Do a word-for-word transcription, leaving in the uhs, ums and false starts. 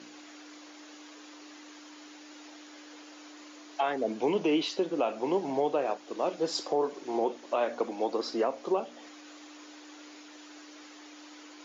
Aynen, bunu değiştirdiler. Bunu moda yaptılar ve spor mod, ayakkabı modası yaptılar.